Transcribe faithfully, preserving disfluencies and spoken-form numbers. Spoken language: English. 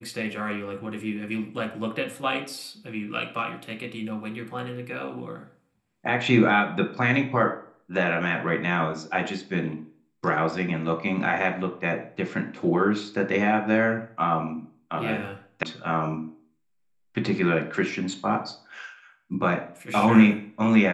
stage are you? Like, what have you, have you like looked at flights? Have you like bought your ticket? Do you know when you're planning to go or? Actually, uh, the planning part that I'm at right now is I just been browsing and looking. I have looked at different tours that they have there, um, uh, Yeah, um, particular like Christian spots, but for sure. only only